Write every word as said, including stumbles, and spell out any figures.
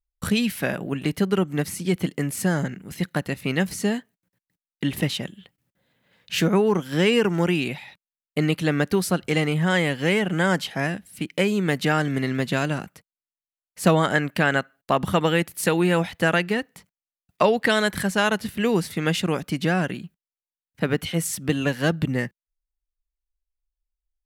مخيفة واللي تضرب نفسية الإنسان وثقته في نفسه الفشل. شعور غير مريح إنك لما توصل إلى نهاية غير ناجحة في أي مجال من المجالات، سواء كانت طبخة بغيت تسويها واحترقت أو كانت خسارة فلوس في مشروع تجاري، فبتحس بالغبنة